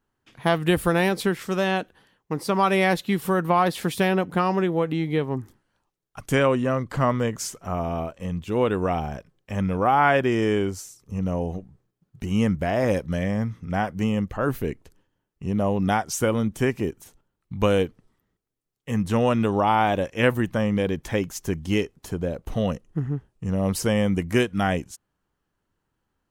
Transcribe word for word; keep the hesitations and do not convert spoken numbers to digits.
have different answers for that. When somebody asks you for advice for stand-up comedy, what do you give them? I tell young comics, uh, enjoy the ride. And the ride is, you know, being bad, man, not being perfect, you know, not selling tickets, but enjoying the ride of everything that it takes to get to that point. Mm-hmm. You know what I'm saying? The good nights.